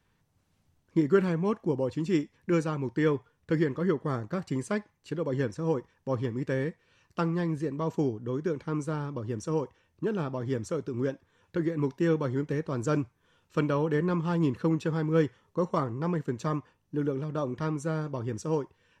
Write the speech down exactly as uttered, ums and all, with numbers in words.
Nghị quyết hai mươi mốt của Bộ Chính trị đưa ra mục tiêu thực hiện có hiệu quả các chính sách, chế độ bảo hiểm xã hội, bảo hiểm y tế, tăng nhanh diện bao phủ đối tượng tham gia bảo hiểm xã hội, nhất là bảo hiểm xã hội tự nguyện, thực hiện mục tiêu bảo hiểm y tế toàn dân. Phấn đấu đến năm hai nghìn không trăm hai mươi có khoảng năm mươi phần trăm lực lượng lao động tham gia bảo hiểm xã hội,